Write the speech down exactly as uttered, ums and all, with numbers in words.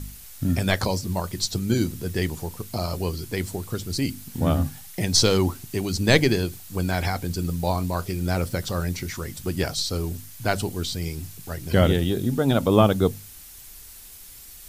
Mm-hmm. And that caused the markets to move the day before, uh, what was it, day before Christmas Eve. Wow. And so it was negative when that happens in the bond market, and that affects our interest rates. But yes, so that's what we're seeing right now. Got it. Yeah, you're bringing up a lot of good